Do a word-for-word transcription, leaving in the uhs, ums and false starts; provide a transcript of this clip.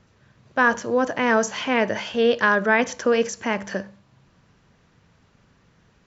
But what else had he a right to expect?